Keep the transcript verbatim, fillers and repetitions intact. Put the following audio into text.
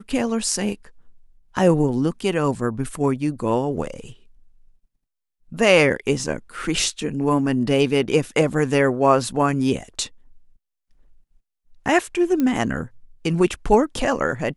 Keller's sake, I will look it over before you go away. There is a Christian woman, David, if ever there was one yet." After the manner in which poor Keller had